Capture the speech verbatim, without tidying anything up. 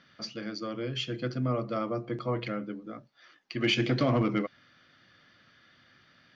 فصل هزاره شرکت مرا دعوت به کار کرده بودند که به شرکت آنها بپیوندم.